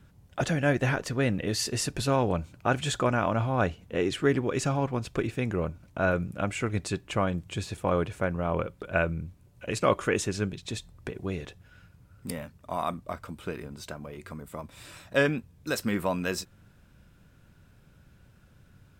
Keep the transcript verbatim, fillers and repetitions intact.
I don't know. They had to win. It's it's a bizarre one. I'd have just gone out on a high. It's really it's a hard one to put your finger on. Um, I'm struggling to try and justify or defend Rowett. Um, it's not a criticism. It's just a bit weird. Yeah, I, I completely understand where you're coming from. Um, let's move on. There's